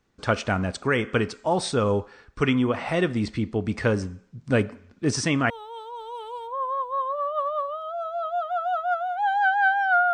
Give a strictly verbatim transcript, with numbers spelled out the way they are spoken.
touchdown, that's great. But it's also putting you ahead of these people because, like, it's the same idea.